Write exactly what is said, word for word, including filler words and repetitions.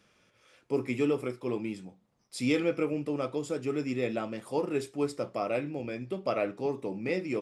porque yo le ofrezco lo mismo. Si él me pregunta una cosa, yo le diré la mejor respuesta para el momento, para el corto, medio